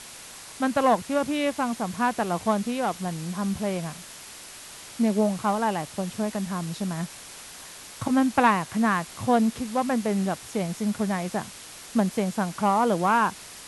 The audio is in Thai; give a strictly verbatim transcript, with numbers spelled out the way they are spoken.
มันตลกที่ว่าพี่ฟังสัมภาษณ์แต่ละคนที่แบบเหมือนทำเพลงอะในวงเขาหลายๆคนช่วยกันทำใช่ไหมเขามันแปลกขนาดคนคิดว่ามันเป็นแบบเสียงซิงโครไนซ์อะเหมือนเสียงสังเคราะห์หรือว่า